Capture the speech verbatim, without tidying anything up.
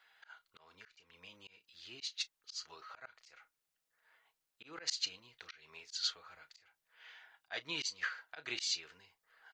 но у них, тем не менее, есть свой характер. И у растений тоже имеется свой характер. Одни из них агрессивны,